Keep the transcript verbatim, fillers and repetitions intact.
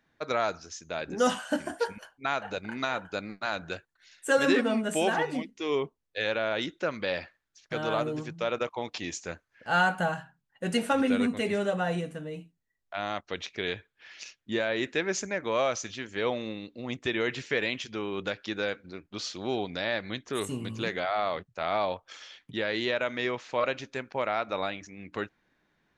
quadrados a cidade. Assim. Nada, nada, nada. Você lembra o nome um da povo cidade? muito. Era Itambé. Fica do Ah, lado de não. Vitória da Conquista. Ah, tá. Eu tenho família no Vitória da interior Conquista. da Bahia também. Ah, pode crer. E aí teve esse negócio de ver um, um interior diferente do daqui da- do, do sul, né? Muito, muito Sim. legal e tal. E aí era meio fora de temporada lá em, em Porto.